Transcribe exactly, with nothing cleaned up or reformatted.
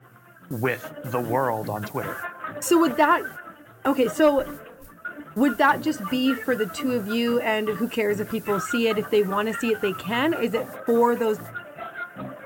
with the world on Twitter. So would that, okay, so would that just be for the two of you, and who cares if people see it? If they want to see it, they can? Is it for those